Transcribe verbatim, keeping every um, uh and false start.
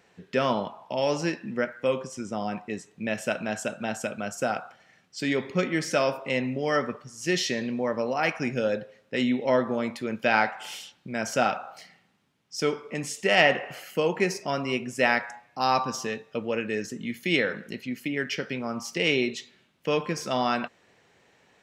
don't. All it focuses on is mess up, mess up, mess up, mess up. So you'll put yourself in more of a position, more of a likelihood that you are going to, in fact, mess up. So instead, focus on the exact opposite of what it is that you fear. If you fear tripping on stage, focus on